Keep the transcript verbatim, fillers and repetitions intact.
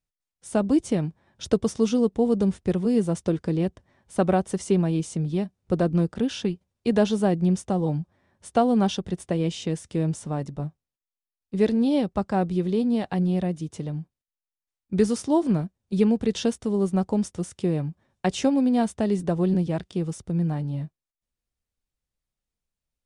Событием, что послужило поводом впервые за столько лет собраться всей моей семье под одной крышей и даже за одним столом, стала наша предстоящая с Кием свадьба. Вернее, пока объявление о ней родителям. Безусловно, ему предшествовало знакомство с Кием, о чем у меня остались довольно яркие воспоминания.